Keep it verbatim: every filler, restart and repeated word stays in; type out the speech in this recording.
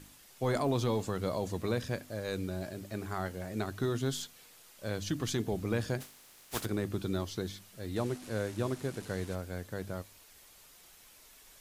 hoor je alles over, uh, over beleggen en, uh, en, en, haar, uh, en haar cursus. Uh, super simpel beleggen. porterenee punt n l slash Janneke. Daar kan je daar, uh, kan je daar